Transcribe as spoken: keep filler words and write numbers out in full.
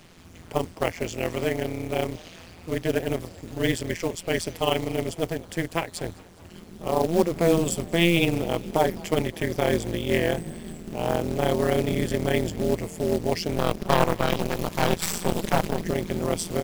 pump pressures and everything, and um, we did it in a reasonably short space of time, and there was nothing too taxing. Our water bills have been about twenty-two thousand a year, and now we're only using mains water for washing our powder down in the house, for the cattle drink and the rest of it.